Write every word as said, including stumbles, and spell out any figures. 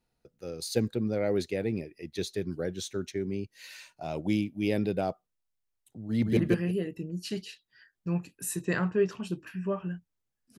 the symptom that I was getting. It, it just didn't register to me. Uh, we, we ended up rebuilding. Oui, la librairie, elle était mythique. Donc, c'était un peu étrange de plus voir là.